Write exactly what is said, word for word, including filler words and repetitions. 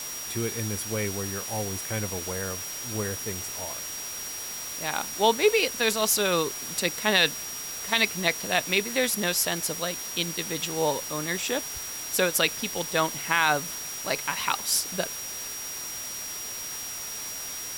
to it in this way where you're always kind of aware of where things are. Yeah. Well, maybe there's also, to kind of kind of connect to that, maybe there's no sense of like individual ownership. So it's like people don't have like a house that